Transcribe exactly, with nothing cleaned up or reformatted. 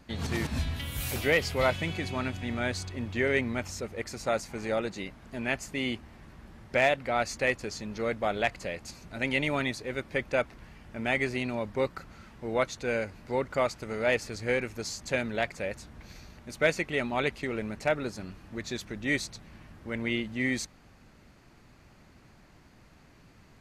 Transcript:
To address what I think is one of the most enduring myths of exercise physiology, and that's the bad guy status enjoyed by lactate. I think anyone who's ever picked up a magazine or a book or watched a broadcast of a race has heard of this term lactate. It's basically a molecule in metabolism which is produced when we use